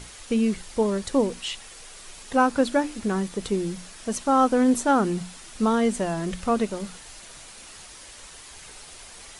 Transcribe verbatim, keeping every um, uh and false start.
The youth bore a torch. Glaucus recognized the two as father and son, miser and prodigal.